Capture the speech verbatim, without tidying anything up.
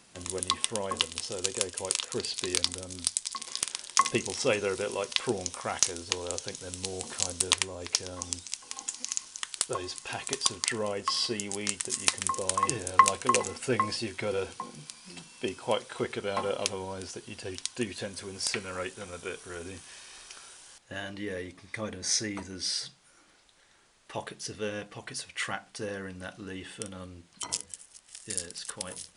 and when you fry them, so they go quite crispy, and um, people say they're a bit like prawn crackers, or I think they're more kind of like um, those packets of dried seaweed that you can buy. Yeah, like a lot of things, you've got to be quite quick about it, otherwise that you do tend to incinerate them a bit, really. And yeah, you can kind of see there's pockets of air, pockets of trapped air in that leaf, and um, yeah, it's quite